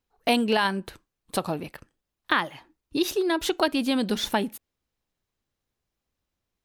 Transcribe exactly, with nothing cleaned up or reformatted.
England, cokolwiek. Ale jeśli na przykład jedziemy do Szwajcarii,